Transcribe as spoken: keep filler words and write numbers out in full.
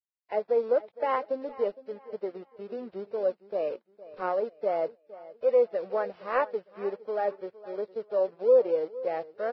As they looked back in the distance to the receding ducal estate, Polly said, "It isn't one half as beautiful as this delicious old wood is, Jasper."